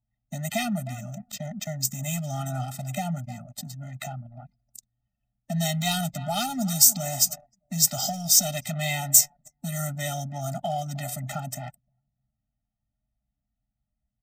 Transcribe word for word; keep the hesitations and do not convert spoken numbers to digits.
And the camera view, it tur turns the enable on and off in the camera view, which is a very common one. And then down at the bottom of this list is the whole set of commands that are available in all the different contact